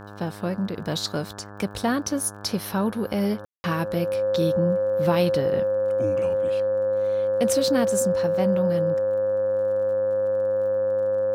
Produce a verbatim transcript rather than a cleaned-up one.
war folgende Überschrift: Geplantes T V-Duell Habeck gegen Weidel. Unglaublich. Inzwischen hat es ein paar Wendungen